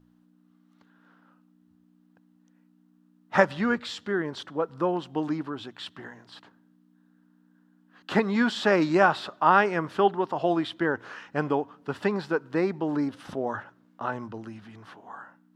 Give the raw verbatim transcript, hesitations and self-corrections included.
Have you experienced what those believers experienced? Can you say, yes, I am filled with the Holy Spirit, and the, the things that they believed for, I'm believing for?